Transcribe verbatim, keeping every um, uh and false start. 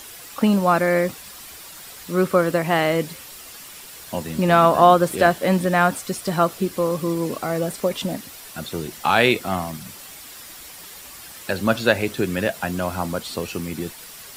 clean water, roof over their head, all the you know, all the stuff, yeah. ins and outs, just to help people who are less fortunate. Absolutely. I, um, as much as I hate to admit it, I know how much social media